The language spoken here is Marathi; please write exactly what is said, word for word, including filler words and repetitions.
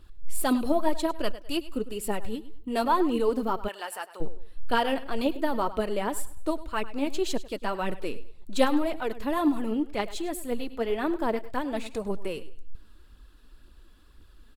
संभोगाच्या प्रत्येक कृतीसाठी नवा निरोध वापरला जातो, कारण अनेकदा वापरल्यास तो फाटण्याची शक्यता वाढते, ज्यामुळे अडथळा म्हणून त्याची असलेली परिणामकारकता नष्ट होते.